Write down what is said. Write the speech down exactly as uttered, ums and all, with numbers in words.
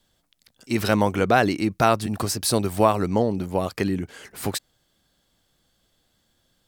est vraiment global et, et part d'une conception de voir le monde, de voir quel est le, le fonctionnement